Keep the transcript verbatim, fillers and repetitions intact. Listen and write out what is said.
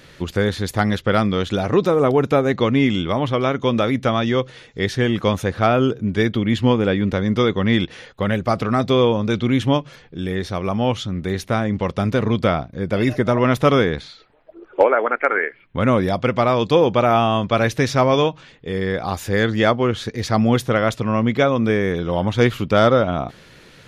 Ustedes están esperando, es la Ruta de la Huerta de Conil. Vamos a hablar con David Tamayo, es el concejal de turismo del Ayuntamiento de Conil. Con el Patronato de Turismo les hablamos de esta importante ruta. Eh, David, ¿qué tal? Buenas tardes. Hola, buenas tardes. Bueno, ya ha preparado todo para, para este sábado, eh, hacer ya pues esa muestra gastronómica donde lo vamos a disfrutar a,